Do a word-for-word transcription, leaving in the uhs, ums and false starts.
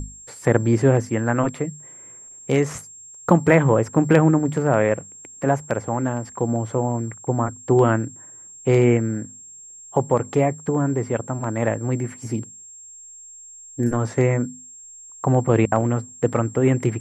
servicios así en la noche, es complejo, es complejo uno mucho saber de las personas, cómo son, cómo actúan, em, o por qué actúan de cierta manera. Es muy difícil. No sé cómo podría uno de pronto identificar